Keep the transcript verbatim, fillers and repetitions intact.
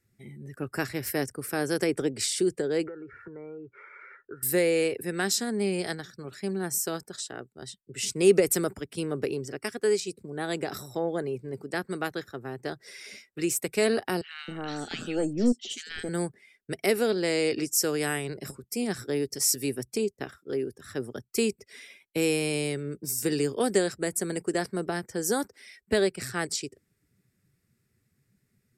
זה כל כך יפה, התקופה הזאת, ההתרגשות הרגע לפני, ו- ומה שאנחנו הולכים לעשות עכשיו, בשני בעצם הפרקים הבאים, זה לקחת איזושהי תמונה רגע אחורנית, נקודת מבט רחבה יותר, ולהסתכל על האחריות שלנו, מעבר ל- ליצור יין איכותי, האחריות הסביבתית, האחריות החברתית, ולראות דרך בעצם הנקודת מבט הזאת, פרק אחד שהתאפשר,